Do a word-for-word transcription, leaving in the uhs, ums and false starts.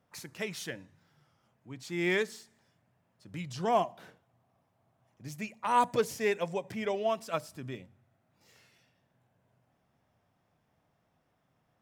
intoxication, which is to be drunk. It is the opposite of what Peter wants us to be.